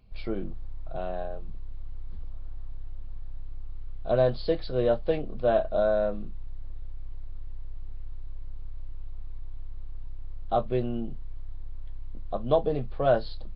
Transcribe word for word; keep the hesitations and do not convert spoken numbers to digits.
true. Um, and then sixthly, I think that um, I've been I've not been impressed